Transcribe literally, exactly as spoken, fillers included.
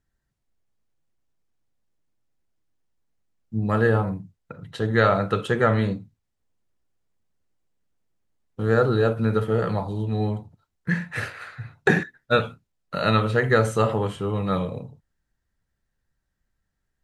امال ايه يا عم؟ بتشجع انت بتشجع مين؟ ريال يا ابني، ده فريق محظوظ موت. انا أنا بشجع الصراحه برشلونه.